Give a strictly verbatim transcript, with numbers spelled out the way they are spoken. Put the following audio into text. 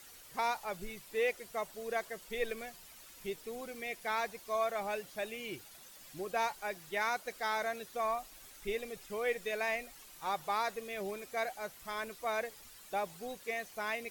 Rekha Abhishek कपूरक film फितूरमे काज कऽ रहल छलीह, मुदा अज्ञात कारणसँ फिल्म छोड़ि देलनि आ बादमे हुनकर स्थान पर तब्बूकेँ साइन